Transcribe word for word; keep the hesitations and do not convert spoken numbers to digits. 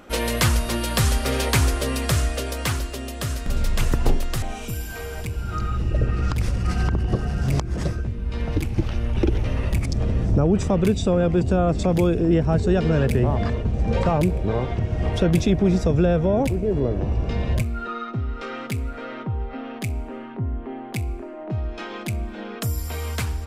Na łódź fabryczną, jakby teraz trzeba było jechać, to jak najlepiej? A. Tam? No. Przebicie i później co, w lewo? Później w lewo.